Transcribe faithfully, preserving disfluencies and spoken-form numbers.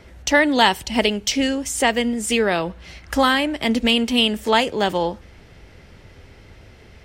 Turn left heading two seven zero. Climb and maintain flight level